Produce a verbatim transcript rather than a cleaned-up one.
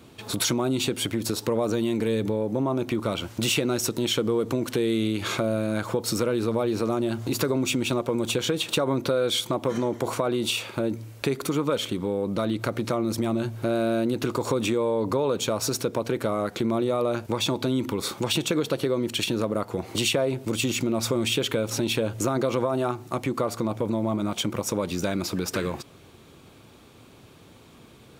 utrzymanie się przy piłce, sprowadzenie gry, bo, bo mamy piłkarzy. Dzisiaj najistotniejsze były punkty i e, chłopcy zrealizowali zadanie i z tego musimy się na pewno cieszyć. Chciałbym też na pewno pochwalić e, tych, którzy weszli, bo dali kapitalne zmiany. E, nie tylko chodzi o gole czy asystę Patryka Klimali, ale właśnie o ten impuls. Właśnie czegoś takiego mi wcześniej zabrakło. Dzisiaj wróciliśmy na swoją ścieżkę w sensie zaangażowania, a piłkarsko na pewno mamy nad czym pracować i zdajemy sobie z tego.